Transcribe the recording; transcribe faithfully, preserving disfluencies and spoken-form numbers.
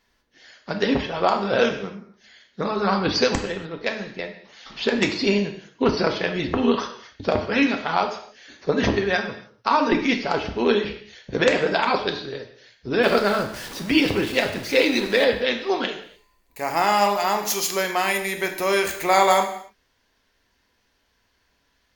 עדיף שעבר להלפם, זה לא זמן בסמכה, וזה כן, כן, ständig ziehen, gut, dass er mit Buch zerfrieden hat, so nicht wir werden, alle gibt es spurig, der wäre der Ausweis, der wäre der, wie ich mich jetzt empfehle, der wäre der Dumme. Kahal, Amtsus Leimeini, betoich, Klala,